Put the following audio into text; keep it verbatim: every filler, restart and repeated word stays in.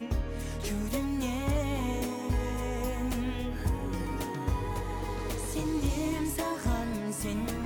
Kurim men senim sağan sen